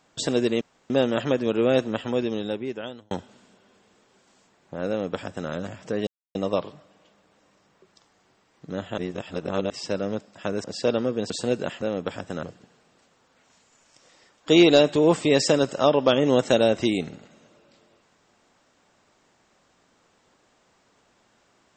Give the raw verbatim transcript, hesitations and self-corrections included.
مسند الإمام أحمد من رواية محمود بن لبيد عنه. هذا ما بحثنا عنه، يحتاج نظر. ما حديث أحمد هؤلاء السلامة حدث السلامة بن مسند أحمد ما بحثنا عنه. قيل توفي سنة أربع وثلاثين